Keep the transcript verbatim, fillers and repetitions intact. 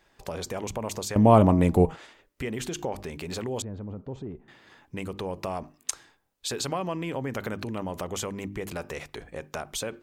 taisesti halusi panostaa siihen maailman niin kuin pieni yksityiskohtiinkin, niin se luo siihen semmoisen tosi, niin kuin tuota, se, se maailma on niin omintakainen tunnelmaltaan, kun se on niin pietillä tehty, että se